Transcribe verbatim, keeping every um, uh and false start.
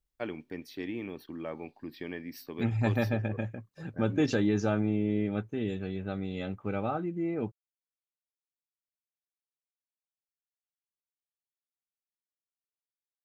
Ale, un pensierino sulla conclusione di sto percorso. Ma te c'hai gli esami, ma te c'hai gli esami ancora validi o